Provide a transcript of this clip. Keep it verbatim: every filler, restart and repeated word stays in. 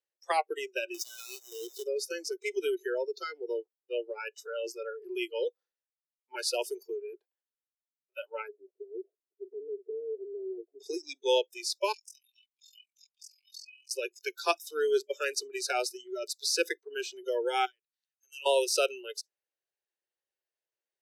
property that is not made to those things. Like, people do it here all the time, where they'll, they'll ride trails that are illegal, myself included, that ride these things, and then they'll go and they'll completely blow up these spots. It's like the cut through is behind somebody's house that you got specific permission to go ride, and then all of a sudden, like,